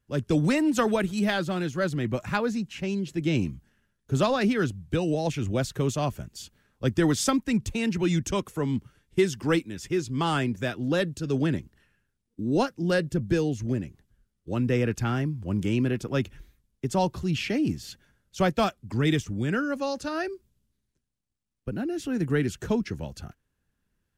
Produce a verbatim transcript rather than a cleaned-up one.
Like, the wins are what he has on his resume, but how has he changed the game? Because all I hear is Bill Walsh's West Coast offense. Like, there was something tangible you took from his greatness, his mind, that led to the winning. What led to Bill's winning? One day at a time? One game at a time? Like, it's all cliches. So I thought, greatest winner of all time? But not necessarily the greatest coach of all time.